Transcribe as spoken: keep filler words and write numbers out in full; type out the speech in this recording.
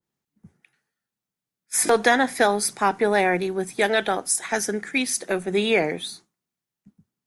Sildenafil's popularity with young adults has increased over the years.